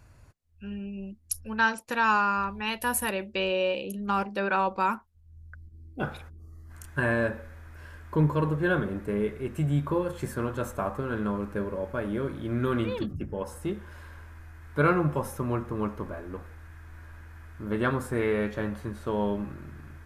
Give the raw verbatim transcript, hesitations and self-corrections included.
Mm, un'altra meta sarebbe il Nord Europa. Ah, eh, concordo pienamente e ti dico, ci sono già stato nel Nord Europa, io, in- non in tutti Mm. i posti, però in un posto molto molto bello. Vediamo se, cioè, in senso,